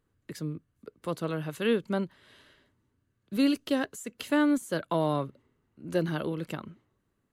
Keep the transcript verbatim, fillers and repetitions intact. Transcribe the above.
liksom påtalat det här förut, men vilka sekvenser av den här olyckan